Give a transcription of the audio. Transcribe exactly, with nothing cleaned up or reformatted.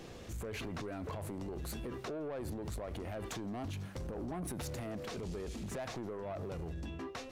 freshly ground coffee looks. It always looks like you have too much, but once it's tamped, it'll be at exactly the right level.